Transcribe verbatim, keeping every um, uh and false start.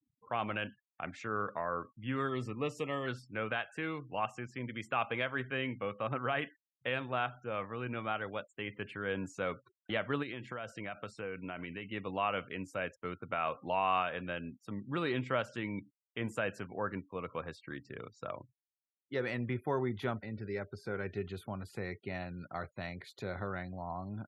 prominent. I'm sure our viewers and listeners know that too. Lawsuits seem to be stopping everything, both on the right and left, uh, really no matter what state that you're in. So yeah, really interesting episode. And I mean, they give a lot of insights both about law and then some really interesting insights of Oregon political history too. So yeah, and before we jump into the episode, I did just want to say again our thanks to Harang Long